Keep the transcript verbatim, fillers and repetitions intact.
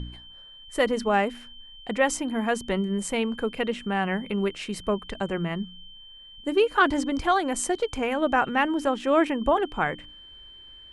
said his wife, addressing her husband in the same coquettish manner in which she spoke to other men. "The Vicomte has been telling us such a tale about Mademoiselle Georges and Bonaparte."